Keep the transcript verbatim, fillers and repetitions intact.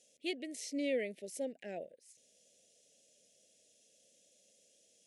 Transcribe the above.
He had been sneering for some hours.